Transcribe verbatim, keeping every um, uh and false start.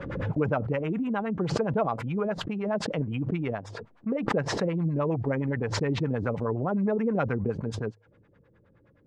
with up to eighty-nine percent off U S P S and U P S. Make the same no-brainer decision as over one million other businesses.